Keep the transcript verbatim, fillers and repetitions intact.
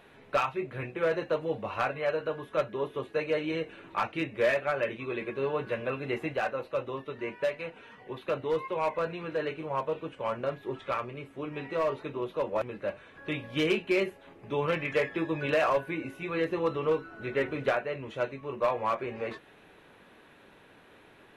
काफी घंटे हो जाते तब वो बाहर नहीं आता। तब उसका दोस्त सोचता है कि यार ये आखिर गया कहाँ लड़की को लेकर। तो वो जंगल के जैसे जाता है उसका दोस्त तो देखता है कि उसका दोस्त तो वहां पर नहीं मिलता, लेकिन वहां पर कुछ कॉन्डम्स, कुछ कामिनी फूल मिलते हैं और उसके दोस्त का वॉच मिलता है। तो यही केस दोनों डिटेक्टिव को मिला है और फिर इसी वजह से वो दोनों डिटेक्टिव जाते हैं नुशातीपुर गाँव, वहां पे इन्वेस्ट